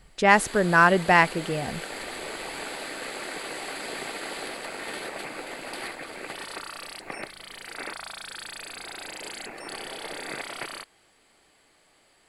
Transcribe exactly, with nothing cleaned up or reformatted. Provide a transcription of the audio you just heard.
Jasper nodded back again.